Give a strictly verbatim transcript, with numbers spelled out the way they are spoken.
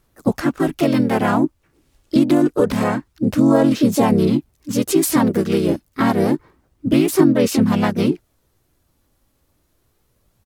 अखाफोर केलेन्डाराव ईदुल उधा धुअल हिजानि जिथि सान गोग्लैयो आरो बे सानब्रैसिमहालागै